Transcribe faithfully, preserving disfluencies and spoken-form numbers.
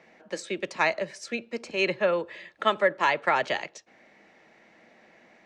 the sweet potato, sweet potato comfort pie project.